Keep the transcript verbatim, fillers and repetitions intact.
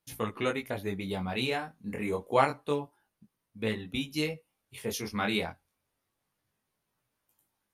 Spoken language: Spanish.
folclóricas de Villa María, Río Cuarto, Bellville y Jesús María.